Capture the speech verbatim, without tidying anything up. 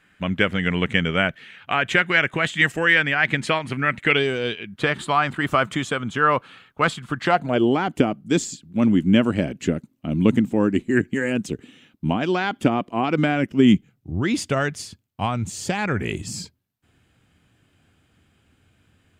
I'm definitely going to look into that. Uh, Chuck, we had a question here for you on the iConsultants of North Dakota uh, text line, three five two seven zero. Question for Chuck. My laptop, this one we've never had, Chuck. I'm looking forward to hearing your answer. My laptop automatically restarts on Saturdays.